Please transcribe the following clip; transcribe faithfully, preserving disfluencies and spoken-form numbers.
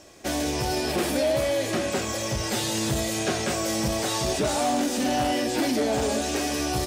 For me, don't change for you.